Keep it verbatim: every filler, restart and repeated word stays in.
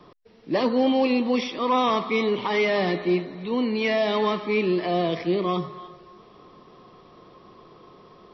لهم البشرى في الحياة الدنيا وفي الآخرة